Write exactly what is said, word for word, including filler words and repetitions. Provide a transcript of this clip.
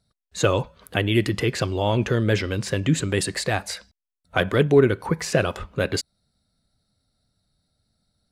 So, I needed to take some long-term measurements and do some basic stats. I breadboarded a quick setup that